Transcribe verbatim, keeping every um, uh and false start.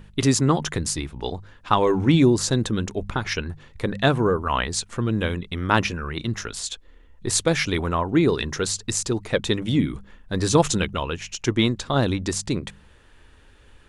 It is not conceivable how a real sentiment or passion can ever arise from a known imaginary interest, especially when our real interest is still kept in view and is often acknowledged to be entirely distinct.